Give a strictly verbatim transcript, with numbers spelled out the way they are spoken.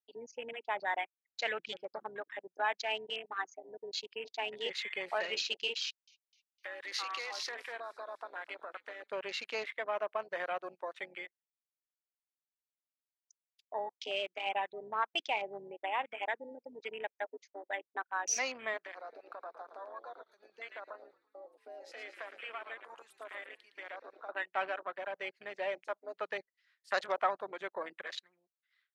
Experience लेने में क्या जा रहा है। चलो ठीक है, तो हम लोग हरिद्वार जाएंगे, वहां से हम लोग ऋषिकेश जाएंगे ऋषिकेश और जाएंगे। ऋषिकेश हाँ ऋषिकेश और से फिर अगर अपन आगे बढ़ते हैं तो ऋषिकेश के बाद अपन देहरादून पहुंचेंगे। ओके देहरादून, वहाँ पे क्या है घूमने का यार? देहरादून में तो मुझे नहीं लगता कुछ होगा इतना खास। नहीं, मैं देहरादून का बताता हूँ। अगर देख अपन वैसे फैमिली वाले टूरिस्ट तो है नहीं कि देहरादून का घंटाघर वगैरह देखने जाए, इन सब में तो देख सच बताऊं तो मुझे कोई इंटरेस्ट नहीं है।